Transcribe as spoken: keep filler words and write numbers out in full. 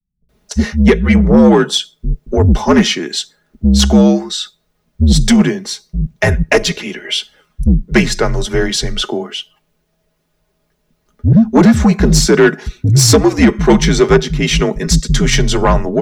yet rewards or punishes schools, students, and educators based on those very same scores? What if we considered some of the approaches of educational institutions around the